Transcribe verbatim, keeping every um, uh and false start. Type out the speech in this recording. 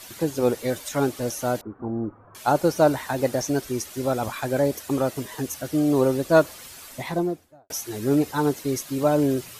كذبوا إيرتران تساتكم أتو صالح حاجة داسنت فيستيفال أبو حجريت أمرات حنسة ولولتات إحرمت سنة يومي عملت فيستيفال